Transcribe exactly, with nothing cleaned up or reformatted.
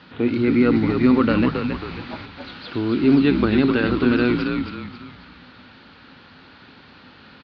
तो ये भी आप मुर्गियों को डालें। तो ये मुझे एक भाई ने बताया था, तो मेरा